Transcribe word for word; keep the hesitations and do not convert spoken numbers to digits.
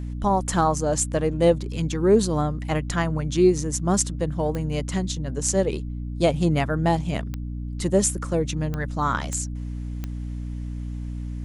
Paul tells us that he lived in Jerusalem at a time when Jesus must have been holding the attention of the city, yet he never met him. To this the clergyman replies,